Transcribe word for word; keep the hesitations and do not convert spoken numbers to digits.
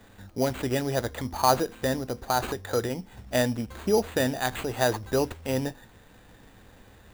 Once again, we have a composite fin with a plastic coating, and the teal fin actually has built-in